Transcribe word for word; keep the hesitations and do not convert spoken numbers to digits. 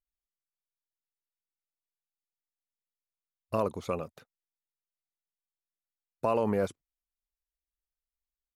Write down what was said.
Alkusanat. Palomies.